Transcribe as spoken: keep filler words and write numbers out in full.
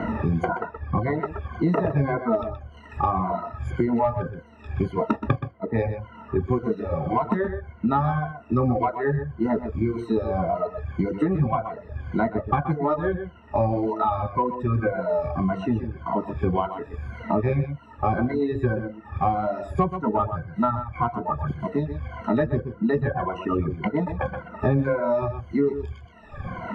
Okay, instead to have a uh, spring water, this one. Okay, you put the water, not normal water. You have to use uh, your drinking water, like a bucket water, or uh, go to the uh, machine out the water. Okay, uh, I mean it's a uh, uh, soft water, not hot water. Okay, uh, later later I will show you. Okay, and uh, you.